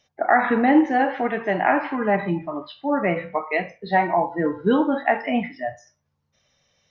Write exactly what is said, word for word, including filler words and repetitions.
De argumenten voor de tenuitvoerlegging van het spoorwegenpakket zijn al veelvuldig uiteengezet.